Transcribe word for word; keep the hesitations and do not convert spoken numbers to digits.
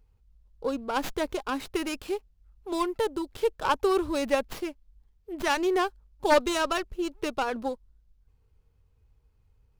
ওই বাসটাকে আসতে দেখে মনটা দুঃখে কাতর হয়ে যাচ্ছে। জানি না কবে আবার ফিরতে পারবো।